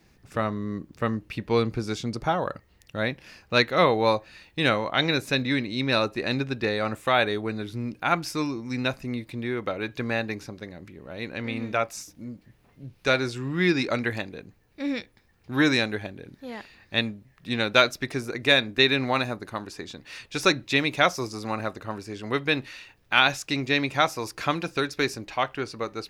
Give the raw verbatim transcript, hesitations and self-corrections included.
from from people in positions of power, right? Like, oh, well, you know, I'm going to send you an email at the end of the day on a Friday when there's n- absolutely nothing you can do about it, demanding something of you, right? I mean, mm-hmm. that's that is really underhanded. Mm-hmm. Really underhanded. Yeah. And, you know, that's because, again, they didn't want to have the conversation. Just like Jamie Castles doesn't want to have the conversation. We've been asking Jamie Castles, come to Third Space and talk to us about this